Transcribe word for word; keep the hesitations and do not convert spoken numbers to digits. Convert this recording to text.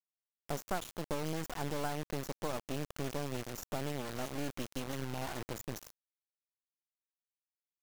As such, the government's underlying principle of being prudent with its spending will likely be given more emphasis.